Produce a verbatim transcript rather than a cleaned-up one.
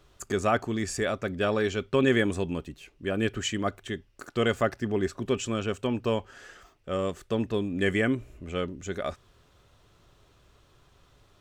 zákulisie a tak ďalej, že to neviem zhodnotiť. Ja netuším, ak, či, ktoré fakty boli skutočné, že v tomto, v tomto neviem, že... že